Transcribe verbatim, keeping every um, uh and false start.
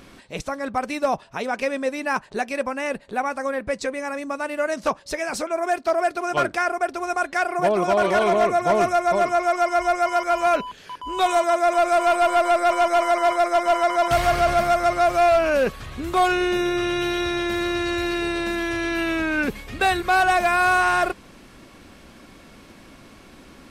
Está en el partido, ahí va Kevin Medina, la quiere poner, la mata con el pecho, bien ahora mismo Dani Lorenzo, se queda solo Roberto, Roberto puede marcar, Roberto puede marcar, Roberto puede marcar, gol, gol, gol, gol, gol, gol, gol, gol, gol, gol, gol, gol, gol, gol, gol. Gol del Málaga.